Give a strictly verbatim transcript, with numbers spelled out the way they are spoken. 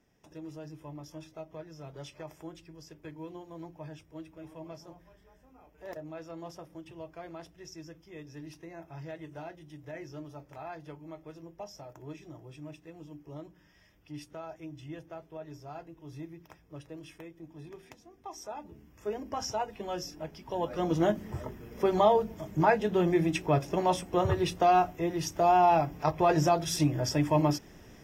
Temos as informações que está atualizada. Acho que a fonte que você pegou não, não, não corresponde com a informação. É, mas a nossa fonte local é mais precisa que eles. Eles têm a, a realidade de dez anos atrás, de alguma coisa no passado. Hoje não. Hoje nós temos um plano que está em dia, está atualizado. Inclusive, nós temos feito, inclusive eu fiz ano passado. Foi ano passado que nós aqui colocamos, né? Foi mal, maio de dois mil e vinte e quatro. Então, o nosso plano ele está, ele está atualizado sim, essa informação.